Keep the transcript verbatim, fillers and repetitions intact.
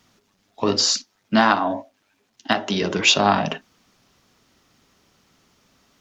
was now at the other side.